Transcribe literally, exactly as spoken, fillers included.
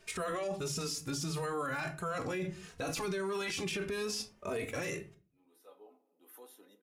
struggle. This is this is where we're at currently. That's where their relationship is. Like I.